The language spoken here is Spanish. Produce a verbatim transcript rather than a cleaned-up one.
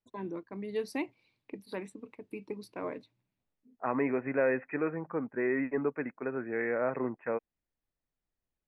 Cuando a cambio yo sé que tú saliste porque a ti te gustaba ella. Amigos, y la vez que los encontré viendo películas así había arrunchado.